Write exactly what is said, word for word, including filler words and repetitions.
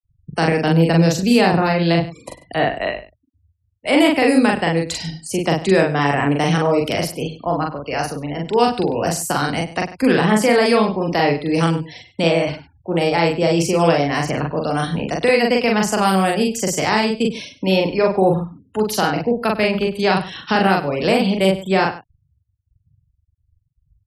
tarjota niitä myös vieraille. En ehkä ymmärtänyt sitä työmäärää, mitä ihan oikeasti omakotiasuminen tuo tullessaan, että kyllähän siellä jonkun täytyy ihan ne, kun ei äiti ja isi ole enää siellä kotona niitä töitä tekemässä, vaan olen itse se äiti, niin joku putsaa ne kukkapenkit ja haravoi lehdet ja